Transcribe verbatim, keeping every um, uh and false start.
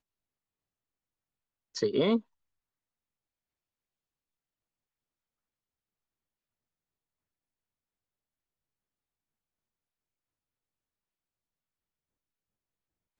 Sì,